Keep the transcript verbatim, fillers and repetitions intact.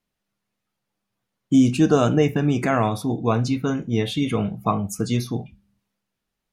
已知的内分泌干扰素烷基酚也是一种仿雌激素。